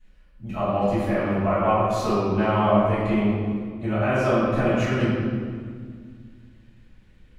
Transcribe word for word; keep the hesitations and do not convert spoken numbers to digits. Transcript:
uh, multifamily and buy lots. So now I'm thinking, you know, as I'm kind of trimming